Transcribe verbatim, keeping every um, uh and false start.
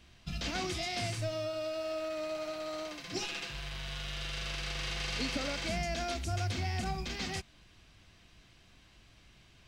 Huyendo. Y solo quiero, solo quiero un